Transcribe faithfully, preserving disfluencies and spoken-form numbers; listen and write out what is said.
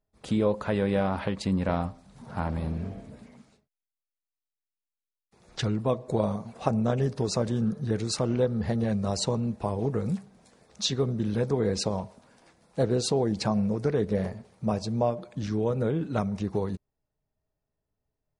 기억하여야 할지니라. 아멘. 결박과 환난이 도사린 예루살렘 행에 나선 바울은 지금 밀레도에서 에베소의 장로들에게 마지막 유언을 남기고 있습니다.